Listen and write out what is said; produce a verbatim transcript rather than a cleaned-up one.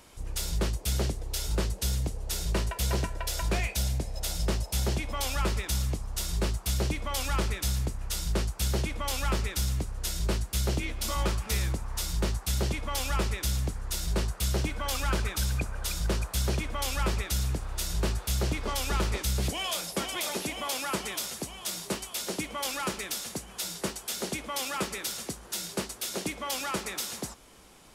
Keep on rocking. Keep on rocking.